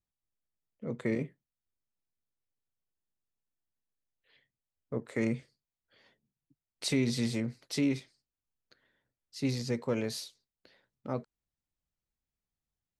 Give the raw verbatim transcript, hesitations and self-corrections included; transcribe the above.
Ok, ok. Sí, sí, sí, sí, sí, sí sé cuál es. Ok,